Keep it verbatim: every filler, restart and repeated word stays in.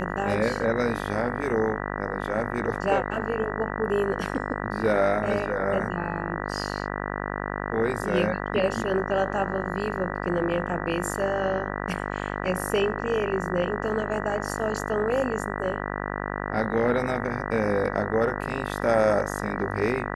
É, verdade? ela já virou, ela já virou, Já virou purpurina. já, É já, verdade. pois E eu é, aqui e, e- achando que ela estava viva, porque na minha cabeça é sempre eles, né? Então, na verdade, só estão eles, né? agora, na, ver- é, agora quem está sendo rei